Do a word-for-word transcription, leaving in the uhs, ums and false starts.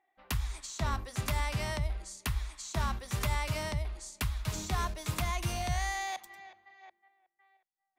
Sharp as daggers, sharp as daggers, sharp as daggers.